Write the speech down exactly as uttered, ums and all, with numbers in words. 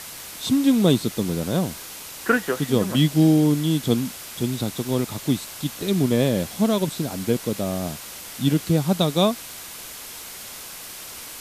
심증만 있었던 거잖아요. 그렇죠. 그죠. 미군이 전, 전진 작전권을 갖고 있기 때문에 허락 없이는 안 될 거다. 이렇게 하다가